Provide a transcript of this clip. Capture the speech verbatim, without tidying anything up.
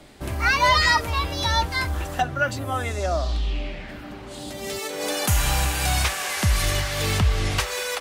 ¡Adiós, amigos! ¡Hasta el próximo vídeo!